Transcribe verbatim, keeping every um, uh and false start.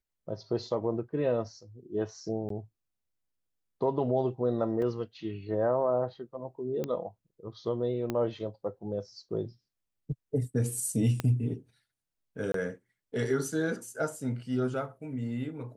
mas foi só quando criança. E assim, todo mundo comendo na mesma tigela, acho que eu não comia, não. Eu sou meio nojento para comer essas coisas. Sim. É, eu sei assim que eu já comi uma